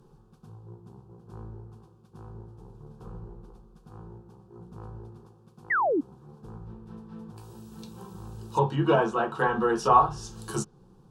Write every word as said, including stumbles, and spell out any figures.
Hope you guys like cranberry sauce, 'cause